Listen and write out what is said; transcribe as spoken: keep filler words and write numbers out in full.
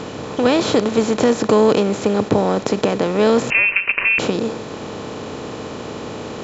Where should visitors go in Singapore to get a real sense of the country?